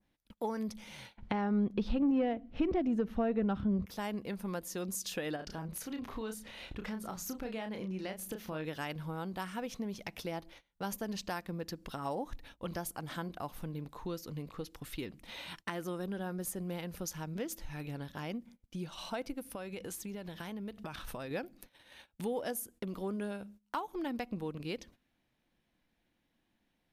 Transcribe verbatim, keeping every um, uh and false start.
Und ähm, ich hänge dir hinter diese Folge noch einen kleinen Informationstrailer dran zu dem Kurs. Du kannst auch super gerne in die letzte Folge reinhören. Da habe ich nämlich erklärt, was deine starke Mitte braucht und das anhand auch von dem Kurs und den Kursprofilen. Also wenn du da ein bisschen mehr Infos haben willst, hör gerne rein. Die heutige Folge ist wieder eine reine Mitmachfolge, wo es im Grunde auch um deinen Beckenboden geht.